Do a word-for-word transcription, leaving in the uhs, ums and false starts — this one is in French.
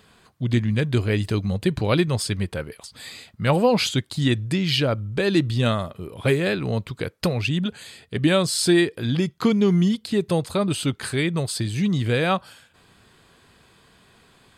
ou des lunettes de réalité augmentée pour aller dans ces métaverses. Mais en revanche, ce qui est déjà bel et bien euh, réel, ou en tout cas tangible, eh bien, c'est l'économie qui est en train de se créer dans ces univers.